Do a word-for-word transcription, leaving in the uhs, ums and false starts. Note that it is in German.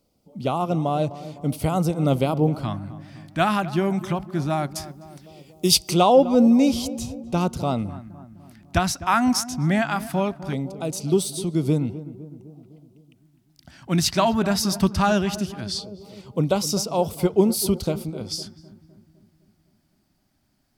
Jahren mal im Fernsehen in der Werbung kam. Da hat Jürgen Klopp gesagt, ich glaube nicht daran, dass Angst mehr Erfolg bringt, als Lust zu gewinnen. Und ich glaube, dass das total richtig ist und dass es auch für uns zutreffend ist.